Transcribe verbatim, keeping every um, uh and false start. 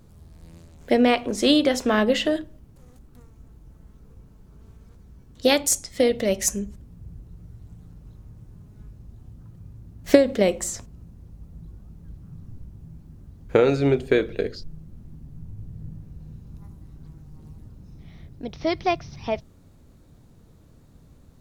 Bemerken Sie das Magische? Jetzt Filplexen. Filplex. Hören Sie mit Filplex. Mit Filplex helfen